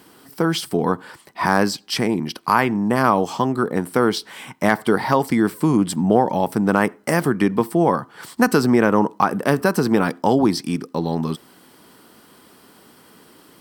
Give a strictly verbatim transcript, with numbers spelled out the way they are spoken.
thirst for has changed. I now hunger and thirst after healthier foods more often than I ever did before. That doesn't mean I don't. I, that doesn't mean I always eat along those.